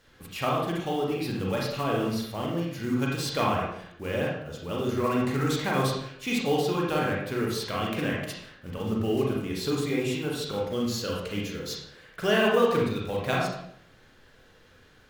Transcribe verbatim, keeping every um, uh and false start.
Childhood holidays in the West Highlands finally drew her to Skye, where, as well as running Cwrws Caws, she's also a director of Skye Connect and on the board of the Association of Scotland's Self-Caterers. Claire, welcome to the podcast.